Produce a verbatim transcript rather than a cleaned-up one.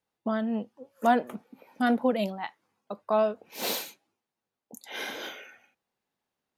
ม่านม่านม่านพูดเองแหละ แล้วก็